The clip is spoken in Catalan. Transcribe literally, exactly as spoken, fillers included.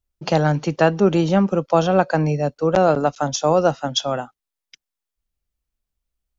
en què l'entitat d'origen proposa la candidatura del defensor o defensora.